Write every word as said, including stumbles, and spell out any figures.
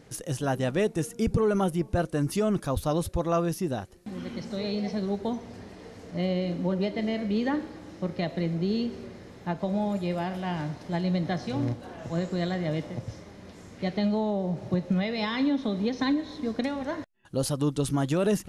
Es la diabetes y problemas de hipertensión causados por la obesidad. Desde que estoy ahí en ese grupo, eh, volví a tener vida porque aprendí a cómo llevar la, la alimentación, poder cuidar la diabetes. Ya tengo pues nueve años o diez años, yo creo, ¿verdad? Los adultos mayores